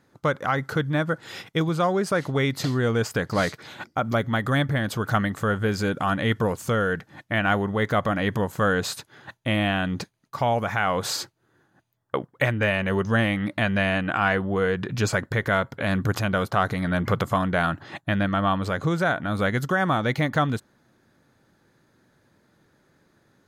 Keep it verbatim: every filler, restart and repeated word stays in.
but I could never. It was always like way too realistic. Like, uh, like my grandparents were coming for a visit on April third, and I would wake up on April first and call the house, and then it would ring, and then I would just like pick up and pretend I was talking, and then put the phone down. And then my mom was like, "Who's that?" And I was like, "It's Grandma. They can't come this."